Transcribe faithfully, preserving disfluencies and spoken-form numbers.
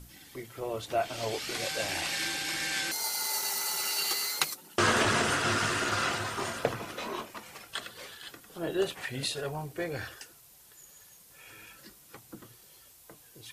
We close that and open it there. Right, this piece I want bigger. It's